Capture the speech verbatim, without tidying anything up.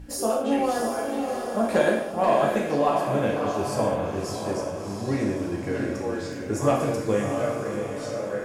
Slightly more. Okay. Oh, I think the last minute of this song is, is really, really good. There's nothing to blame about.